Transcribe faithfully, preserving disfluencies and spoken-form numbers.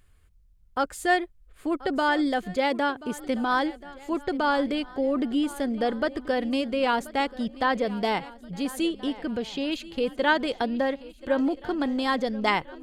अक्सर, फुटबाल लफ्जै दा इस्तेमाल फुटबाल दे कोड गी संदर्भत करने दे आस्तै कीता जंदा ऐ जिसी इक बशेश खेतरा दे अंदर प्रमुख मन्नेआ जंदा ऐ।